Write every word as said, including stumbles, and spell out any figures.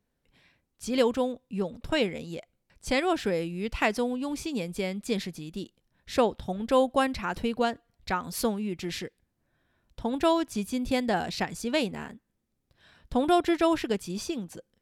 急流中永退人也。钱若水于太宗雍熙年间进士及第，授同州观察推官，掌宋御之事。同州即今天的陕西渭南。同州知州是个急性子，